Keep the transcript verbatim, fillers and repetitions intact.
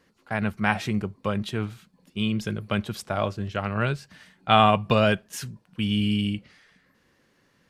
kind of mashing a bunch of themes and a bunch of styles and genres. Uh, but we